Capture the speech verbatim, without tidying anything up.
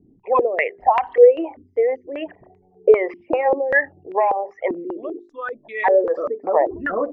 Illinois, top three, seriously, is Chandler, Ross, and Phoebe. Looks like it. Out of the six friends.